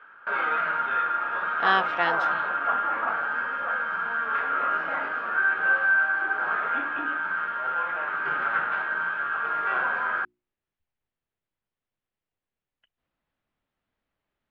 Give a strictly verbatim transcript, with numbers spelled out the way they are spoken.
Ah, Francia.